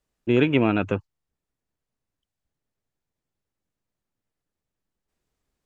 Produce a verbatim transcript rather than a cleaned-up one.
Diri gimana tuh?